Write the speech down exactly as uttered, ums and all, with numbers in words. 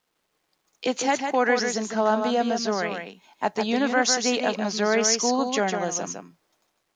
Its headquarters is in Columbia, Missouri, at the University of Missouri School of Journalism.